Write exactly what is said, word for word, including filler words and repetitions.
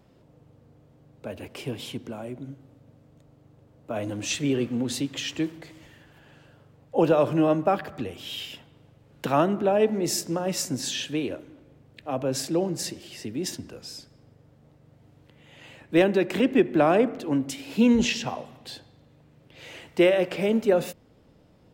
bei der Kirche bleiben, bei einem schwierigen Musikstück oder auch nur am Backblech. Dranbleiben ist meistens schwer, aber es lohnt sich, Sie wissen das. Wer an der Krippe bleibt und hinschaut, der erkennt ja